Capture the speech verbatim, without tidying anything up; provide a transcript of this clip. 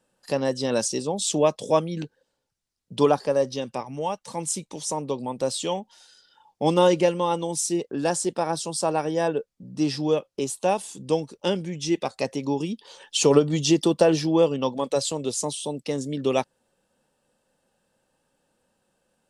canadiens la saison, soit trois mille dollars canadiens par mois, trente-six pour cent d'augmentation. On a également annoncé la séparation salariale des joueurs et staff, donc un budget par catégorie. Sur le budget total joueur, une augmentation de cent soixante-quinze mille dollars